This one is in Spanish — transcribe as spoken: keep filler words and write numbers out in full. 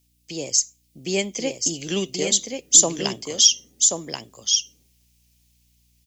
pies, vientre pies, y glúteos vientre y son glúteos blancos. Son blancos.